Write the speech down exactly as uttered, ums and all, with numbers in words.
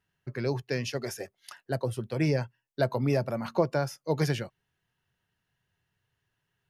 que le gusten, yo qué sé, la consultoría, la comida para mascotas o qué sé yo.